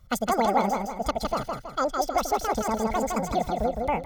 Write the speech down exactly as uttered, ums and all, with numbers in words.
As the dumbwaiter rose, the temperature fell, and Mister Brush swept themselves in the presence of the beautiful blue bird.